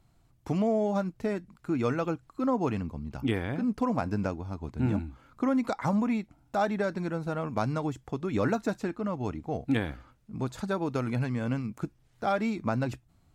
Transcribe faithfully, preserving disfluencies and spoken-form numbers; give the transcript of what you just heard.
부모한테 그 연락을 끊어버리는 겁니다. 예. 끊도록 만든다고 하거든요. 음. 그러니까 아무리 딸이라든가 이런 사람을 만나고 싶어도 연락 자체를 끊어버리고 예. 뭐 찾아보달라고 하면은 그 딸이 만나기